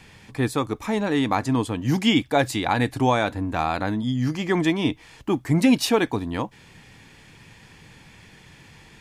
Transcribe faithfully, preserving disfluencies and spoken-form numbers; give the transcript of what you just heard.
그래서 그 파이널 A 마지노선 육 위까지 안에 들어와야 된다라는 이 육 위 경쟁이 또 굉장히 치열했거든요.